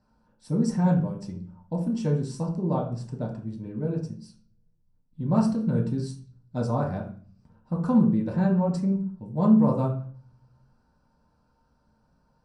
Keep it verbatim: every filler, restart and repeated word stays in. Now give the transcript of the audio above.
So his handwriting often showed a subtle likeness to that of his near relatives. You must have noticed, as I have, how commonly the handwriting of one brother